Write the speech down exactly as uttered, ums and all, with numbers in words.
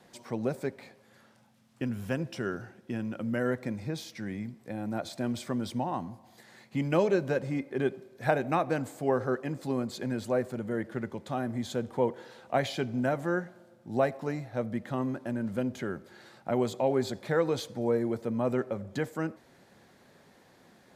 Prolific inventor in American history, and that stems from his mom. He noted that he, it, had it not been for her influence in his life at a very critical time, he said, quote, "I should never likely have become an inventor. I was always a careless boy with a mother of different